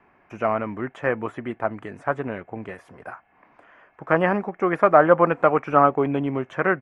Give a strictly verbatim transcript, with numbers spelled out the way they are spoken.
주장하는 물체의 모습이 담긴 사진을 공개했습니다. 북한이 한국 쪽에서 날려보냈다고 주장하고 있는 이 물체를